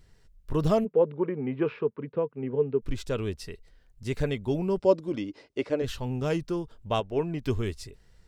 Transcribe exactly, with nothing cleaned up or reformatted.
প্রধান পদগুলির নিজস্ব পৃথক নিবন্ধ পৃষ্ঠা রয়েছে, যেখানে গৌণ পদগুলি এখানে সংজ্ঞায়িত বা বর্ণিত হয়েছে।